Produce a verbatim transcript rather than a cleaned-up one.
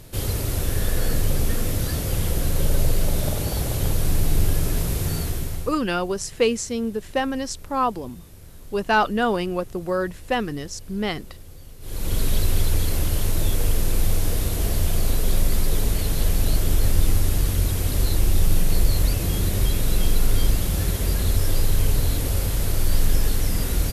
Una was facing the feminist problem without knowing what the word feminist meant.